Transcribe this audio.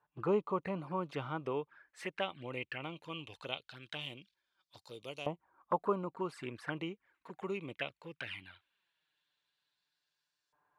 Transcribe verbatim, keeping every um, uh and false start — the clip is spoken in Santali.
ᱜᱟᱹᱭ ᱠᱚᱴᱷᱮᱱ ᱦᱚᱸ ᱡᱟᱦᱟᱸ ᱫᱚ ᱥᱮᱛᱟᱜ ᱢᱚᱬᱮ ᱴᱟᱲᱟᱝ ᱠᱷᱚᱱ ᱵᱷᱚᱠᱨᱟᱜ ᱠᱟᱱ ᱛᱟᱦᱮᱱ, ᱚᱠᱚᱭ ᱵᱟᱰᱟᱭ ᱚᱠᱚᱭ ᱱᱩᱠᱩ ᱥᱤᱢ ᱥᱟᱺᱰᱤ ᱠᱩᱠᱲᱩᱭ ᱢᱮᱛᱟᱜ ᱠᱚ ᱛᱟᱦᱮᱱᱟ᱾